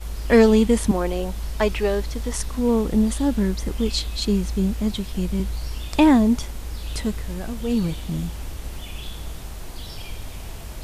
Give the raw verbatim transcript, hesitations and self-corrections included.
Early this morning, I drove to the school in the suburbs at which she is being educated, and took her away with me.